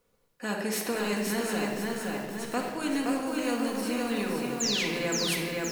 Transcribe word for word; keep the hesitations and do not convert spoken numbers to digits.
Как история назад, назад, спокойно говорил над землей,